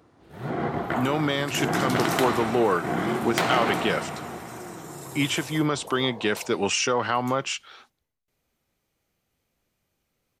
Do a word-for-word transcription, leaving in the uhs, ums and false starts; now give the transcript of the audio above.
No man should come before the Lord without a gift. Each of you must bring a gift that will show how much